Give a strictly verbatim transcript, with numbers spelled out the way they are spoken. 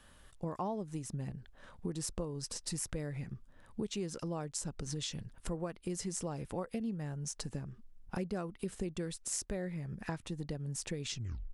or all of these men, were disposed to spare him, which is a large supposition, for what is his life or any man's to them? I doubt if they durst spare him after the demonstration.